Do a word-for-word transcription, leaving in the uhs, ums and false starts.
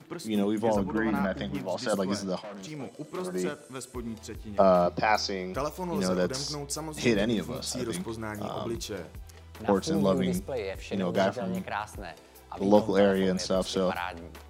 you know, we've all agreed, and I think we've all said, like, this is the hardest uh, passing, you know, that's hit any of us, I think. Um, Ports and loving, you know, a guy from the local area and stuff, so